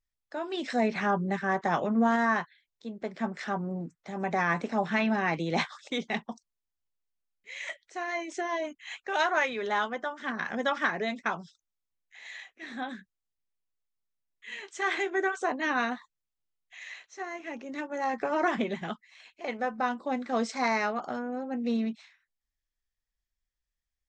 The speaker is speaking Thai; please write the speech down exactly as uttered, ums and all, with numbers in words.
ก็มีเคยทำนะคะ แต่อ้นว่ากินเป็นคำๆธรรมดาที่เขาให้มาดีแล้วดีแล้วใช่ใช่ก็อร่อยอยู่แล้วไม่ต้องหาไม่ต้องหาเรื่องทำใช่ไม่ต้องสรรหาใช่ค่ะกินธรรมดาก็อร่อยแล้วเห็นแบบบางคนเขาแชร์ว่าเออมันมี